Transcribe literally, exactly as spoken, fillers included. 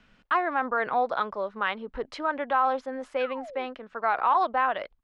I remember an old uncle of mine who put two hundred dollars in the savings bank and forgot all about it.